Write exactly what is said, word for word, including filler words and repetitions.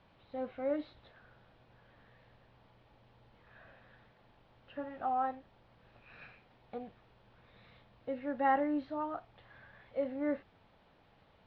So first, turn it on, and if your battery's locked, if your